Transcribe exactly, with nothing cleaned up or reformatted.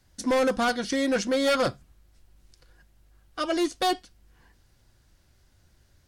mal ein paar Geschehene schmieren. Aber Lisbeth,